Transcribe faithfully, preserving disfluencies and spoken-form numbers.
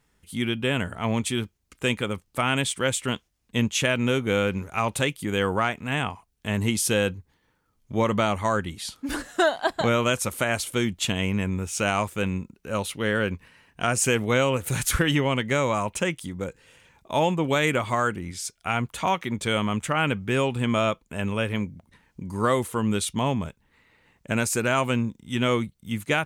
you to dinner. I want you to think of the finest restaurant in Chattanooga, and I'll take you there right now. And he said, what about Hardee's? Well, that's a fast food chain in the South and elsewhere. And I said, well, if that's where you want to go, I'll take you. But on the way to Hardee's, I'm talking to him. I'm trying to build him up and let him grow from this moment. And I said, Alvin, you know, you've got